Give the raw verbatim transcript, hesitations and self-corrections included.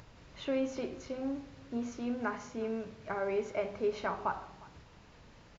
Shui Tit Sing Nissim Nassim Adis and Tay Seow Huah